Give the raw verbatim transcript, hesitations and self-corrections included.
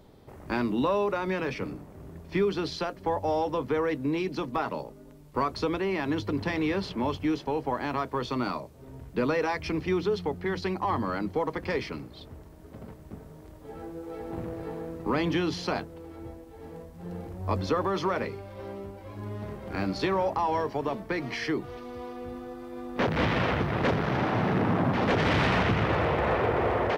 And load ammunition. Fuses set for all the varied needs of battle. Proximity and instantaneous, most useful for anti-personnel. Delayed action fuses for piercing armor and fortifications. Ranges set. Observers ready. And zero hour for the big shoot.